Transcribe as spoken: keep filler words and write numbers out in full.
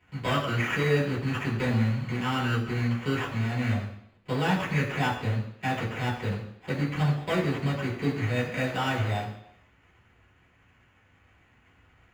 Barker shared with Mister Benyon the honor of being first man in. The Latchmere captain, as a captain, had become quite as much a figurehead as I had.